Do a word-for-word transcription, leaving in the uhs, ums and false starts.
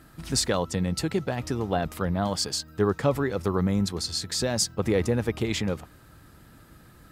the skeleton and took it back to the lab for analysis. The recovery of the remains was a success, but the identification of